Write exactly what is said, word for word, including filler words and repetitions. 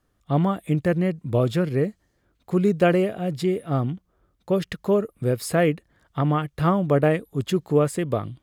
ᱟᱢᱟᱜ internet browser ᱨᱮ ᱠᱩᱞᱤ ᱫᱟᱲᱮᱭᱟᱜᱼᱟ ᱡᱮ ᱟᱢ ᱠᱚᱥᱴᱠᱳᱨ ᱳᱭᱮᱵᱽᱥᱟᱭᱤᱴ ᱟᱢᱟᱜ ᱴᱷᱟᱣ ᱵᱟᱰᱟᱭ ᱩᱪᱩ ᱠᱚᱣᱟ ᱥᱮ ᱵᱟᱝ ᱾